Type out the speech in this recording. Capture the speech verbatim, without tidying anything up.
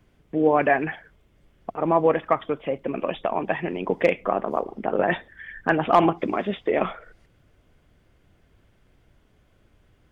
vuoden, varmaan vuodesta kaksituhattaseitsemäntoista olen tehnyt niin kuin keikkaa tavallaan tälleen ns. Ammattimaisesti. Ja